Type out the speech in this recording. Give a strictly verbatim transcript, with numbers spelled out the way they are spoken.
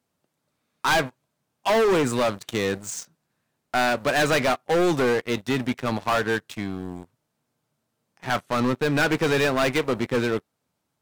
I've always loved kids, uh, but as I got older, it did become harder to have fun with them. Not because I didn't like it, but because it